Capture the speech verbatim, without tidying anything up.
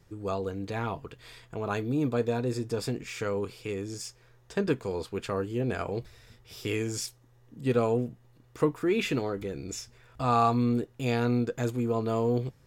well endowed. And what I mean by that is it doesn't show his tentacles, which are, you know, his, you know, procreation organs. Um, and as we well know,